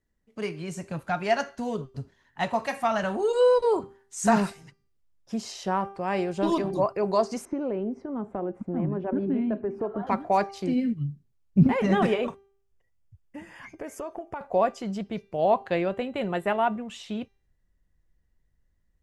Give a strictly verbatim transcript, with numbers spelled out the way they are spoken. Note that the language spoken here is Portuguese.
preguiça que eu ficava, e era tudo. Aí qualquer fala era, uh, sabe? Nossa, que chato. Ai, eu já eu, Tudo. go- eu gosto de silêncio na sala de Não, cinema, eu já me irrita a também. pessoa com Lá no pacote. cinema. É, não, e aí Entendeu? a pessoa com pacote de pipoca, eu até entendo, mas ela abre um chip